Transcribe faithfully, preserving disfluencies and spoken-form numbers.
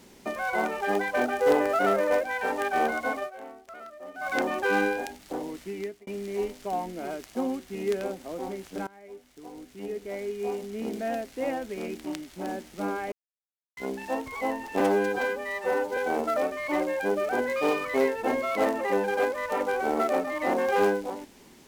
Zoetier bin ich gegangen, Zoetier hat mich frei, Zoetier geh ich nimmer, der Weg ist mir zwei.